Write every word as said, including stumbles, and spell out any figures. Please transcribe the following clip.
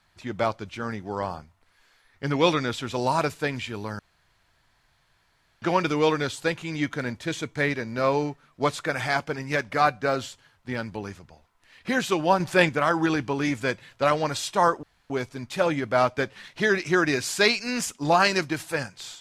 to you about the journey we're on. In the wilderness, there's a lot of things you learn. Go into the wilderness thinking you can anticipate and know what's going to happen, and yet God does the unbelievable. Here's the one thing that I really believe that, that I want to start with and tell you about. That here, here it is, Satan's line of defense.